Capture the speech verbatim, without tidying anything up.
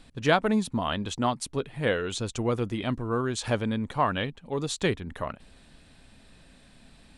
The Japanese mind does not split hairs as to whether the emperor is heaven incarnate or the state incarnate.